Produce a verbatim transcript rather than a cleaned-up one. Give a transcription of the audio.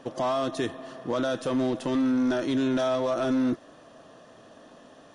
تقاته ولا تموتن إلا وأنتم